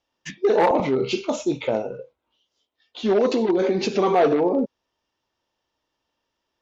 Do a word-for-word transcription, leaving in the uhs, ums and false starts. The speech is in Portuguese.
É óbvio, tipo assim, cara. Que outro lugar que a gente trabalhou.